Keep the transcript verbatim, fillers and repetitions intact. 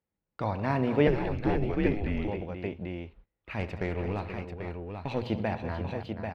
ก่อนหน้านี้ก็ยังหายตัวปกติดีตัวปกติดีใครจะไปรู้ล่ะใครจะไปรู้ล่ะเพราะเขาคิดแบบนั้นเขาคิดแบบ